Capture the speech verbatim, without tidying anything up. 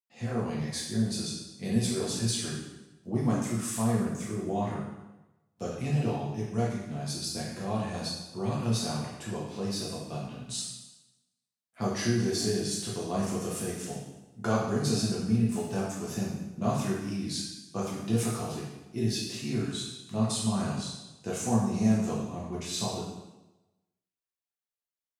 harrowing experiences in Israel's history. We went through fire and through water. But in it all, it recognizes that God has brought us out to a place of abundance. How true this is to the life of the faithful. God brings us into meaningful depth with Him, not through ease, but through difficulty. It is tears, not smiles, that form the anvil on which solid